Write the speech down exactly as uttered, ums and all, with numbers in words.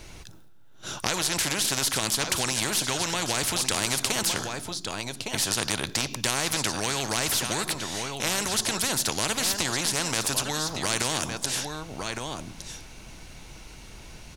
I was introduced to this concept twenty years ago when my wife was dying of cancer. My wife was dying of cancer. He says, I did a deep dive into Royal Rife's work and was convinced a lot of his theories and methods were right on.